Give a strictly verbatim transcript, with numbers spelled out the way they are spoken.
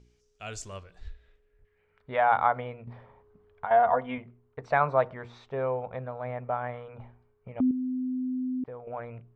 I just love it. Yeah, I mean, uh, are you? It sounds like you're still in the land buying, you know, still wanting